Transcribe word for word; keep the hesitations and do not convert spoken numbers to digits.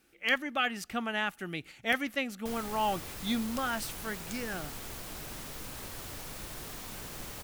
Everybody's coming after me. Everything's going wrong. You must forgive.